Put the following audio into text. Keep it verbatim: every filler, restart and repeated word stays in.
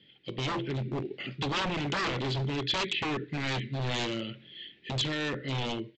about the way I'm going to do it is I'm going to take here my, my uh, entire uh,